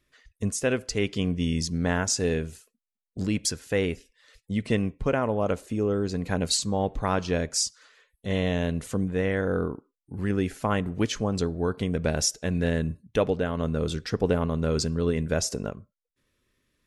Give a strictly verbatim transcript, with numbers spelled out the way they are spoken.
instead of taking these massive leaps of faith, you can put out a lot of feelers and kind of small projects, and from there really find which ones are working the best and then double down on those or triple down on those and really invest in them.